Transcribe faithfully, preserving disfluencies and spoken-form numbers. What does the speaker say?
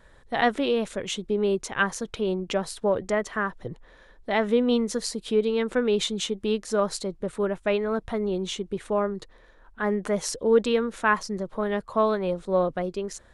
that every effort should be made to ascertain just what did happen, that every means of securing information should be exhausted before a final opinion should be formed, and this odium fastened upon a colony of law-abiding